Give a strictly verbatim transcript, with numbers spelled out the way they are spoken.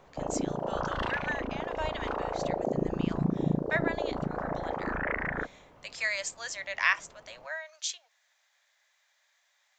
concealed both a warmer and a vitamin booster within the meal by running it through her blender. The curious lizard had asked what they were, and she